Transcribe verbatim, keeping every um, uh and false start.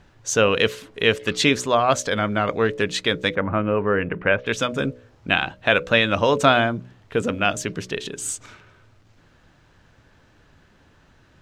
So if if the Chiefs lost and I'm not at work, they're just going to think I'm hungover and depressed or something. Nah, had it playing the whole time because I'm not superstitious.